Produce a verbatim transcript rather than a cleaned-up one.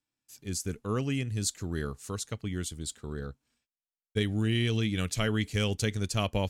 is that early in his career, first couple years of his career, they really, you know, Tyreek Hill taking the top off